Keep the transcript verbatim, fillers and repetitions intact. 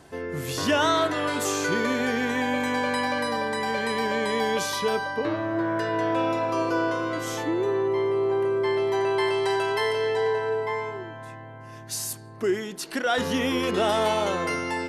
в'янучи шепочуть. Спить країна